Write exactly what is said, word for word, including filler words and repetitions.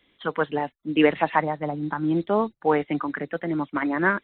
son pues las diversas áreas del ayuntamiento. Pues en concreto tenemos mañana